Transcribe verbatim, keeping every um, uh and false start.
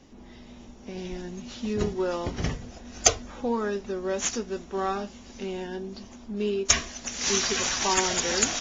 And Hugh will pour the rest of the broth and meat into the colander.